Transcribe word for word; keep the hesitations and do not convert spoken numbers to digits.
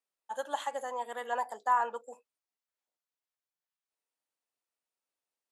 هتطلع حاجة تانية غير اللي أنا أكلتها عندكم؟